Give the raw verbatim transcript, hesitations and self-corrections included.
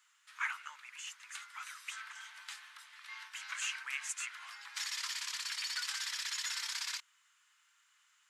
I don't know, maybe she thinks they're other people. People she waves to.